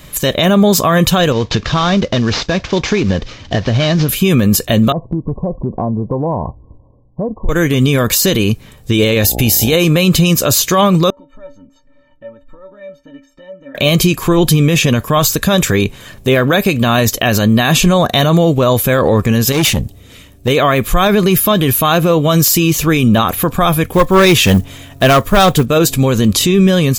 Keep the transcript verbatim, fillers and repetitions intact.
that animals are entitled to kind and respectful treatment at the hands of humans and must be protected under the law. Headquartered in New York City, the A S P C A maintains a strong local presence, and with programs that extend their anti-cruelty mission across the country, they are recognized as a national animal welfare organization. They are a privately funded five oh one c three not-for-profit corporation and are proud to boast more than two million